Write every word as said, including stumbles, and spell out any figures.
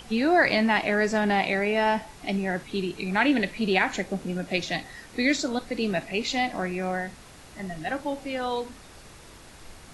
you are in that Arizona area and you're a pedi- you're not even a pediatric lymphedema patient, but you're just a lymphedema patient, or you're in the medical field,